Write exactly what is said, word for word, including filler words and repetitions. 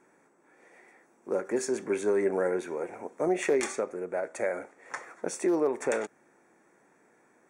Look, this is Brazilian rosewood. Let me show you something about tone. Let's do a little tone.